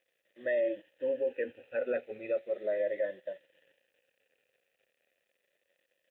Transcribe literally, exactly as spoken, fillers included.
me tuvo que empujar la comida por la garganta.